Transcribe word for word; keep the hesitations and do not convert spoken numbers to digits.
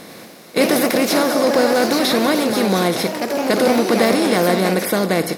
Это закричал, хлопая в ладоши, маленький мальчик, которому подарили оловянных солдатиков.